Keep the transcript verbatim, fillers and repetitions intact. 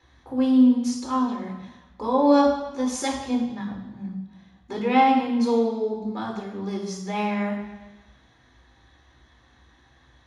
Queen's daughter, go up the second mountain, the dragon's old mother lives there.